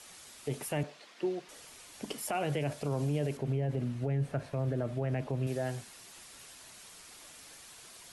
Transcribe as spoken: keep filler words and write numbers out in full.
Exacto. ¿Tú, tú qué sabes de gastronomía, de comida, del buen sazón, de la buena comida?